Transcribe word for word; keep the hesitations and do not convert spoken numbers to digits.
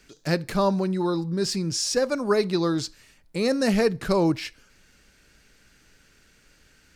had come when you were missing seven regulars and the head coach.